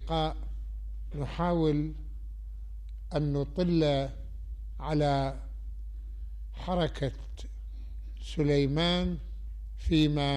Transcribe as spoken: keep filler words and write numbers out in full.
نحاول أن نطل على حركة سليمان فيما